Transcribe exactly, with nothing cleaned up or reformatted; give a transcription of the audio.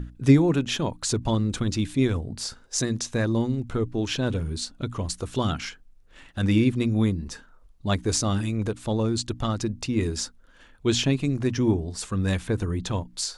The ordered shocks upon twenty fields sent their long purple shadows across the flush, and the evening wind, like the sighing that follows departed tears, was shaking the jewels from their feathery tops.